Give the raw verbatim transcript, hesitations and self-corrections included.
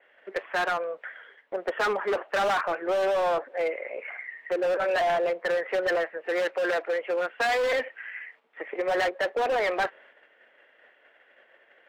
empezaron, empezamos los trabajos, luego eh, se logró la, la intervención de la Defensoría del Pueblo de la Provincia de Buenos Aires, se firmó el acta de acuerdo y en base